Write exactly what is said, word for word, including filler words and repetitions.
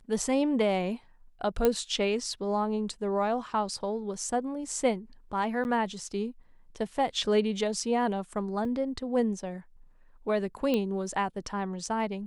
The same day, a post-chaise belonging to the royal household was suddenly sent by Her Majesty to fetch Lady Josiana from London to Windsor, where the Queen was at the time residing.